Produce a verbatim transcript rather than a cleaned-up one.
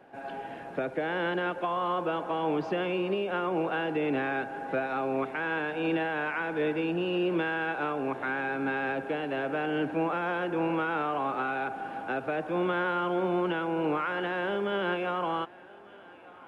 فكان قاب قوسين أو أدنى فأوحى إلى عبده ما أوحى ما كذب الفؤاد ما رأى أفتمارونه على ما يرى